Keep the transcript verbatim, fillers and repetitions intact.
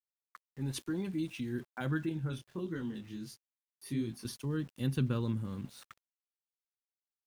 In the spring of each year, Aberdeen hosts pilgrimages to its historic antebellum homes.